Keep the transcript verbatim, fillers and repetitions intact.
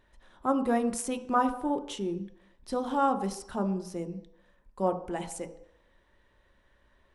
I'm going to seek my fortune till harvest comes in. God bless it.